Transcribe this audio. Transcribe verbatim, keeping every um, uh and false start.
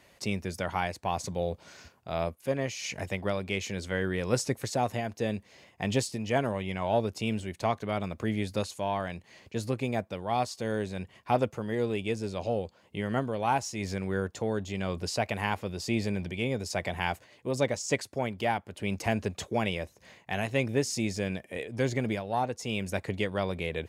fifteenth is their highest possible uh, finish. I think relegation is very realistic for Southampton. And just in general, you know, all the teams we've talked about on the previews thus far, and just looking at the rosters and how the Premier League is as a whole. You remember last season, we were towards, you know, the second half of the season, in the beginning of the second half, it was like a six-point gap between tenth and twentieth. And I think this season, there's going to be a lot of teams that could get relegated.